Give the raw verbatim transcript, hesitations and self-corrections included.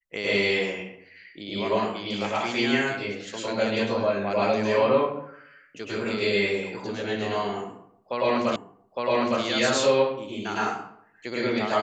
Eh, y bueno, y Rafinha, que son candidatos al Balón de Oro. Yo creo que justamente no jugaron un partidazo y nada. Yo creo que